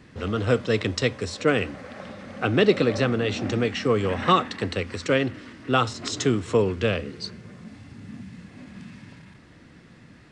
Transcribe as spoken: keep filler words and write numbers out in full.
them and hope they can take the strain. A medical examination to make sure your heart can take the strain lasts two full days.